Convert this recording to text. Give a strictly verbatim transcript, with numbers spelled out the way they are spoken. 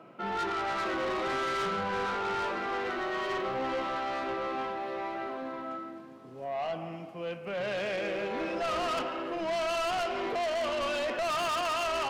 Quanto è bella, quanto è cara,